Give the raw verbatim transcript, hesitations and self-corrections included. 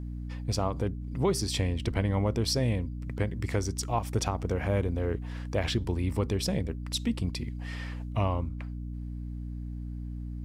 It's how their voices change depending on what they're saying, depending, because it's off the top of their head and they're they actually believe what they're saying. They're speaking to you. Um,